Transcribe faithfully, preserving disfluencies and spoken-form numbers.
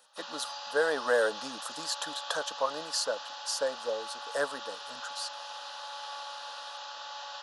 It was very rare indeed for these two to touch upon any subject save those of everyday interest.